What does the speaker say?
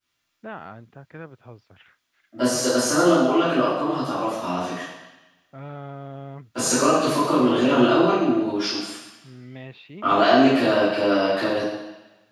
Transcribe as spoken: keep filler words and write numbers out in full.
لا انت كده بتهزر. بس بس انا لما اقول لك الارقام هتعرفها على فكرة. آه... بس جرب تفكر من غيرها الاول وشوف. ماشي. على الاقل ك ك